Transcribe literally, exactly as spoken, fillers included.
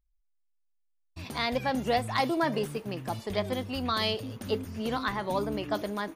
And if I'm dressed, I do my basic makeup. So definitely my, it, you know, I have all the makeup in my